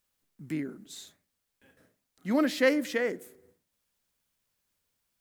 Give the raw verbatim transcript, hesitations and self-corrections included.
beards. You want to shave? Shave.